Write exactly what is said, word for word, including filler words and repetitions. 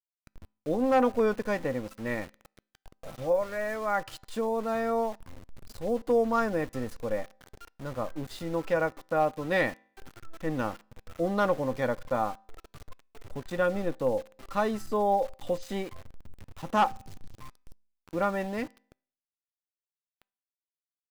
女の子用って書いてありますね。これは貴重だよ。相当前のやつです、これ。なんか牛のキャラクターとね、変な女の子のキャラクター。こちら見ると、海藻、星、旗。裏面ね。